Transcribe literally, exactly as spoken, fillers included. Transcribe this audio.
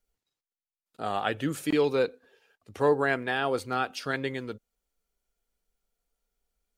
Uh, I do feel that the program now is not trending in the